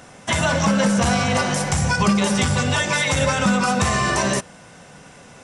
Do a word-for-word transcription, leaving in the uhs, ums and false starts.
Porque así tendré que irme nuevamente.